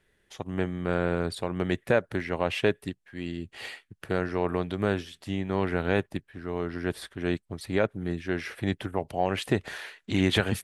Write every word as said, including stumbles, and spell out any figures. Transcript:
sur le même, euh, sur le même étape, je rachète et puis, et puis un jour au lendemain, je dis non, j'arrête et puis je, je jette ce que j'avais comme cigarette, mais je, je finis toujours par en acheter. Et j'arrive